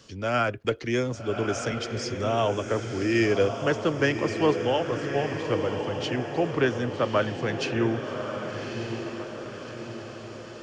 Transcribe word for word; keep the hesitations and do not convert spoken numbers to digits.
imaginário da criança, do adolescente no sinal, na capoeira, mas também com as suas novas formas de trabalho infantil, como, por exemplo, trabalho infantil